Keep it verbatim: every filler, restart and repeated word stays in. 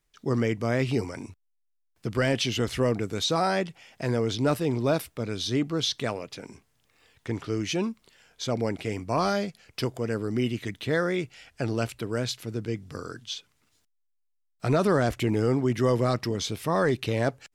were made by a human. The branches were thrown to the side, and there was nothing left but a zebra skeleton. Conclusion: someone came by, took whatever meat he could carry, and left the rest for the big birds. Another afternoon, we drove out to a safari camp